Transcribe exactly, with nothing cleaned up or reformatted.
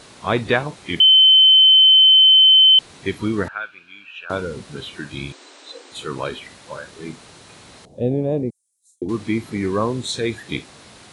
I doubt if if we were having you shadow Mister D, said Sir Leicester quietly, and in any case, it would be for your own safety.